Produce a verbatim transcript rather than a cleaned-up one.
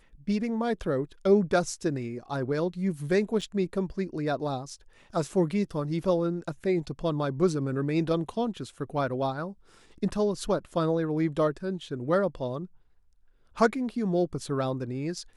Beating my throat, "O destiny," I wailed, "you've vanquished me completely at last." As for Giton, he fell in a faint upon my bosom and remained unconscious for quite a while, until a sweat finally relieved our tension, whereupon, hugging Eumolpus around the knees,